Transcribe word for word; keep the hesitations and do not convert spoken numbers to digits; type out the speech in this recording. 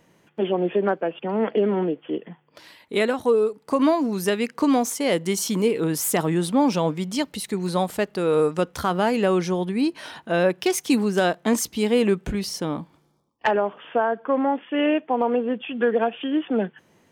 J'en ai fait ma passion et mon métier. Et alors, euh, comment vous avez commencé à dessiner euh, sérieusement, j'ai envie de dire, puisque vous en faites euh, votre travail là aujourd'hui. euh, Qu'est-ce qui vous a inspiré le plus ? Alors, ça a commencé pendant mes études de graphisme.